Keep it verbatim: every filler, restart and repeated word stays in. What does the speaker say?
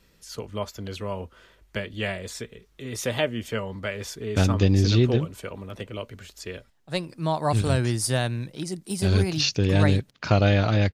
sort of lost in his role. But yeah, it's it's a heavy film, but it's, it's, some, it's an important film, and I think a lot of people should see it. I think Mark Ruffalo evet. is um he's a he's a evet, really işte great yani karaya ayak